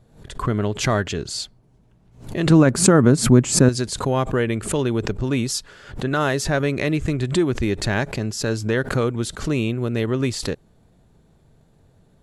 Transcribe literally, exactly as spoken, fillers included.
criminal charges. Intellect Service, which says it's cooperating fully with the police, denies having anything to do with the attack and says their code was clean when they released it.